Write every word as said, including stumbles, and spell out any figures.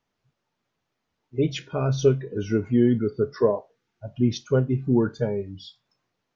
Each pasuk is reviewed with the trop at least twenty-four times.